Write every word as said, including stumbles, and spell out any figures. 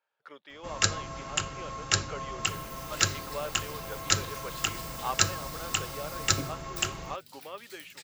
કૃતિઓ આપણા ઇતિહાસની અનન્ય કડીઓ છે અને એકવાર તેઓ જતી રહે પછી આપણે આપણા તૈયાર ઇતિહાસનો એક ભાગ ગુમાવી દઈશું.